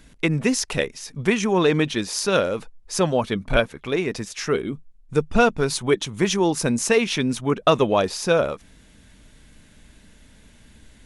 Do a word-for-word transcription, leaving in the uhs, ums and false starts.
In this case, visual images serve, somewhat imperfectly it is true, the purpose which visual sensations would otherwise serve.